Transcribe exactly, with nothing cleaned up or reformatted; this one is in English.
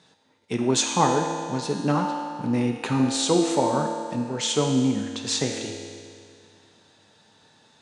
It was hard, was it not, when they had come so far and were so near to safety?